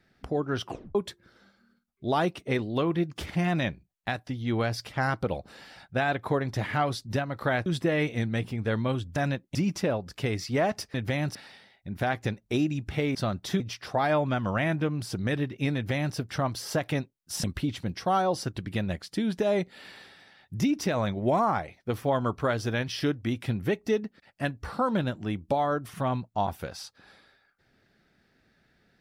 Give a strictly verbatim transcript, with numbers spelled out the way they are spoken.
reporters, quote, like a loaded cannon at the U S Capitol. That, according to House Democrats Tuesday, in making their most detailed case yet in advance. In fact, an eighty-page on two-page trial memorandum submitted in advance of Trump's second impeachment trial set to begin next Tuesday, detailing why the former president should be convicted and permanently barred from office.